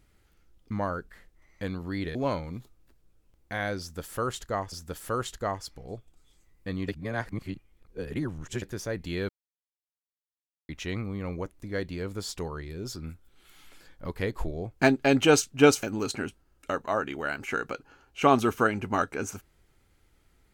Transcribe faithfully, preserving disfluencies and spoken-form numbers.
Mark and read it alone as the first gospel, the first gospel, and you get this idea of preaching, you know, what the idea of the story is, and okay, cool. And and just just and listeners are already aware, I'm sure, but Sean's referring to Mark as the